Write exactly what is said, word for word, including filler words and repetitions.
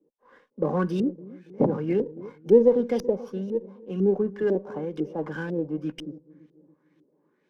Brandi, furieux, déshérita sa fille et mourut peu après de chagrin et de dépit.